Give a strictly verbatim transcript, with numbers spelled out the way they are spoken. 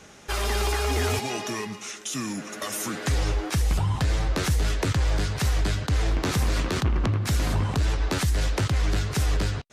Welcome to Africa.